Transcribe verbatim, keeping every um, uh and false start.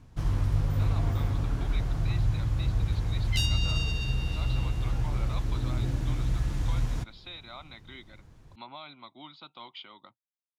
Anne Krüger oma maailmakuulsa talk show'ga.